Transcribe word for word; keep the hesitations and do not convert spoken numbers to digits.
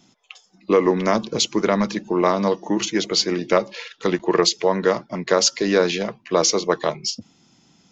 L'alumnat es podrà matricular en el curs i especialitat que li corresponga en cas que hi haja places vacants.